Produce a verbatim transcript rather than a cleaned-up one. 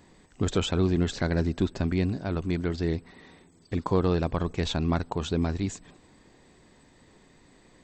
Nuestro saludo y nuestra gratitud también a los miembros del coro de la parroquia San Marcos de Madrid,